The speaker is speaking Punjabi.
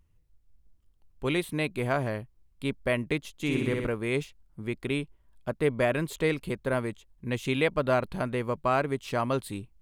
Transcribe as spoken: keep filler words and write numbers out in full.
ਪੁਲਿਸ ਨੇ ਕਿਹਾ ਹੈ ਕਿ ਪੈਂਟਿਚ ਝੀਲ ਦੇ ਪ੍ਰਵੇਸ਼, ਵਿਕਰੀ ਅਤੇ ਬੈਰਨਸਡੇਲ ਖੇਤਰਾਂ ਵਿੱਚ ਨਸ਼ੀਲੇ ਪਦਾਰਥਾਂ ਦੇ ਵਪਾਰ ਵਿੱਚ ਸ਼ਾਮਲ ਸੀ।